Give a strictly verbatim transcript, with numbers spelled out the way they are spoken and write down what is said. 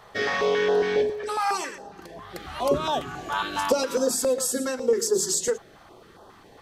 All right, time for the sexy men mix. This is strip.